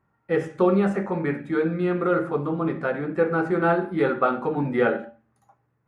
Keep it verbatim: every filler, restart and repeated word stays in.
Estonia se convirtió en miembro del Fondo Monetario Internacional y el Banco Mundial.